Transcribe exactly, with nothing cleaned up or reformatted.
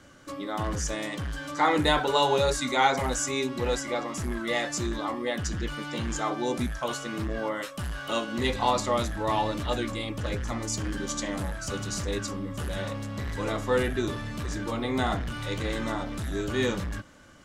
You know what I'm saying? Comment down below what else you guys want to see, what else you guys want to see me react to. I'm reacting to different things. I will be posting more of Nick All-Stars Brawl and other gameplay coming soon to this channel, so just stay tuned for that. Without further ado, it's your boy Nick Nami, aka Nami. You feel me?